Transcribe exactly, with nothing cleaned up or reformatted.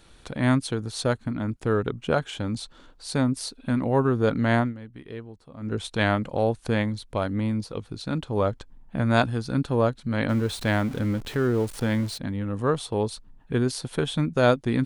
to answer the second and third objections, since, in order that man may be able to understand all things by means of his intellect, and that his intellect may understand immaterial things and universals, it is sufficient that the